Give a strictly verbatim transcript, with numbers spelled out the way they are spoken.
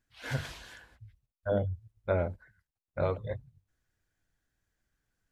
Ờ, ờ, ok.